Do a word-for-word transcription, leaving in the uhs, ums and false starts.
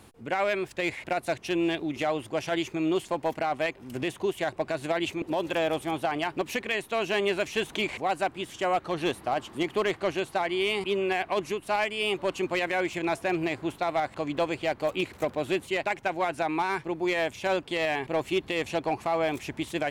Brałem w tych pracach czynny udział, zgłaszaliśmy mnóstwo poprawek, w dyskusjach pokazywaliśmy mądre rozwiązania. No przykre jest to, że nie ze wszystkich władza PiS chciała korzystać. Z niektórych korzystali, inne odrzucali, po czym pojawiały się w następnych ustawach covidowych jako ich propozycje. Tak ta władza ma, próbuje wszelkie profity, wszelką chwałę przypisywać